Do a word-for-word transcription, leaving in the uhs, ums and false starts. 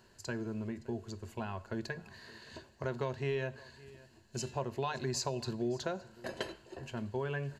stay within the meatball because of the flour coating. What I've got here is a pot of lightly salted water, which I'm boiling.